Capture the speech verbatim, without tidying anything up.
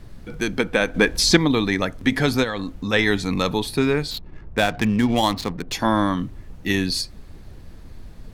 But that, that similarly, like, because there are layers and levels to this, that the nuance of the term is